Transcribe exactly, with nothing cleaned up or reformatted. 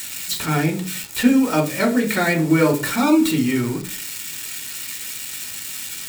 kind, two of every kind will come to you,